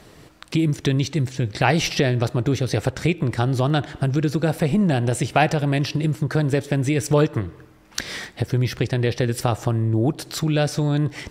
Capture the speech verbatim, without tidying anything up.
Geimpfte, Nicht-Impfte gleichstellen, was man durchaus ja vertreten kann, sondern man würde sogar verhindern, dass sich weitere Menschen impfen können, selbst wenn sie es wollten. Herr Füllmich spricht an der Stelle zwar von Notzulassungen,